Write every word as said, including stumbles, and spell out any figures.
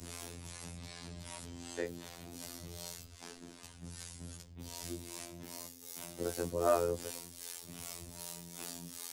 La temporada de doce.